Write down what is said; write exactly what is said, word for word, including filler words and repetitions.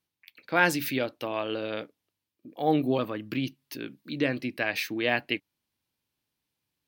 kvázi fiatal, angol vagy brit identitású játék.